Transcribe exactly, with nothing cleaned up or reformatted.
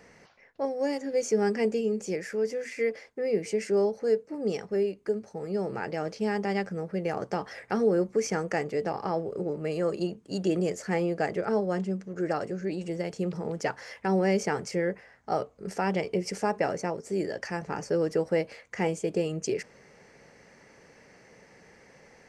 哦，我也特别喜欢看电影解说，就是因为有些时候会不免会跟朋友嘛聊天啊，大家可能会聊到，然后我又不想感觉到啊，我我没有一一点点参与感，就啊，我完全不知道，就是一直在听朋友讲，然后我也想其实呃发展呃去发表一下我自己的看法，所以我就会看一些电影解说。